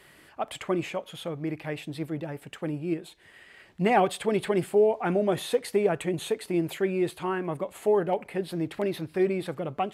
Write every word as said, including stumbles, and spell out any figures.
up to twenty shots or so of medications every day for twenty years. Now it's twenty twenty-four, I'm almost sixty, I turned sixty in three years' time. I've got four adult kids in their twenties and thirties, I've got a bunch